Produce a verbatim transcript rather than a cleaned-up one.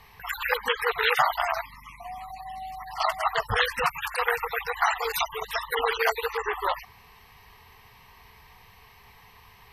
ada program negara itu menjadi satu satunya yang dibutuhkan.